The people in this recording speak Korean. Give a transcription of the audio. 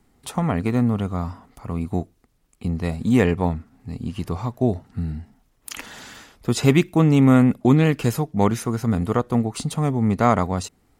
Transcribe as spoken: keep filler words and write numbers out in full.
처음 알게 된 노래가 바로 이 곡인데 이 앨범이기도 하고 음. 또 제비꽃님은 오늘 계속 머릿속에서 맴돌았던 곡 신청해봅니다 라고 하시